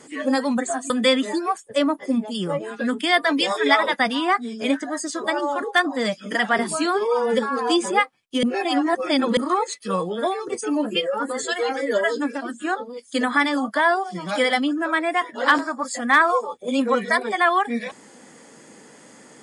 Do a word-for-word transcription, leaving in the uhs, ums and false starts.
una conversación donde dijimos hemos cumplido. Nos queda también una larga tarea en este proceso tan importante de reparación, de justicia y de impregnarte en un rostro, hombres y mujeres, profesores y profesoras de nuestra región que nos han educado, que de la misma manera han proporcionado una importante labor